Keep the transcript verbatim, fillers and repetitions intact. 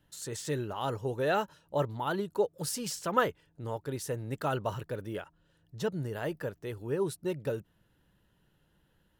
गुस्से से लाल हो गया और माली को उसी समय नौकरी से निकाल बाहर कर दिया, जब निराई करते हुए उसने गलती